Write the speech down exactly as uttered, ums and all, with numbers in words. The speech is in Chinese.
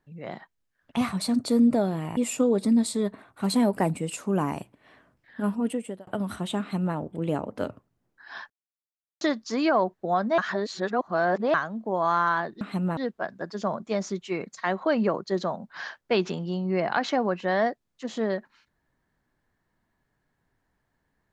月。哎，好像真的哎，一说我真的是好像有感觉出来，然后就觉得嗯，好像还蛮无聊的。是只有国内很少和那韩国啊、日本的这种电视剧才会有这种背景音乐，而且我觉得就是